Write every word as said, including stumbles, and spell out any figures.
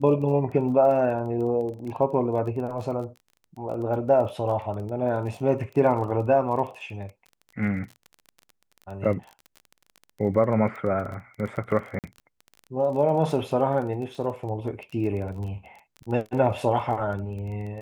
برضه ممكن بقى يعني الخطوة اللي بعد كده مثلا الغردقة بصراحة، لأن أنا يعني سمعت كتير عن الغردقة، ما روحتش هناك امم يعني. طب وبره مصر بقى نفسك تروح فين؟ برا مصر بصراحة يعني نفسي أروح في مناطق كتير يعني، منها بصراحة يعني